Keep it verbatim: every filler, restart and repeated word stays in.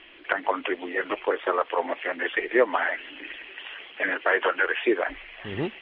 están contribuyendo pues a la promoción de ese idioma en, en el país donde residan. Uh-huh.